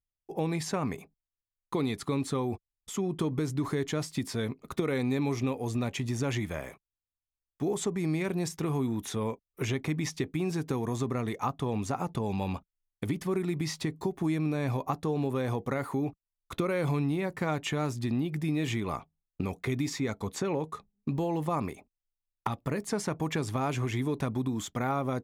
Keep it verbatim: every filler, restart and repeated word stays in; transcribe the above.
Oni sami. Koniec koncov, sú to bezduché častice, ktoré nemožno označiť za živé. Pôsobí mierne strhujúco, že keby ste pinzetou rozobrali atóm za atómom, vytvorili by ste kopu jemného atómového prachu, ktorého nejaká časť nikdy nežila, no kedysi ako celok bol vami. A predsa sa počas vášho života budú správať,